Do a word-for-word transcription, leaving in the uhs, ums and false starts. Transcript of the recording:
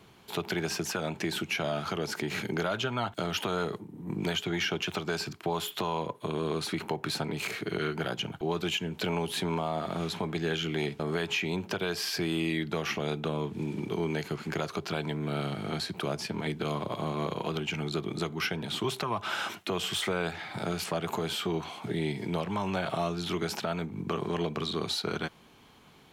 sto trideset sedam tisuća hrvatskih građana, što je nešto više od četrdeset posto svih popisanih građana. U određenim trenucima smo bilježili veći interes i došlo je do u nekakvim kratkotrajnim situacijama i do određenog zagušenja sustava. To su sve stvari koje su i normalne, ali s druge strane vrlo brzo se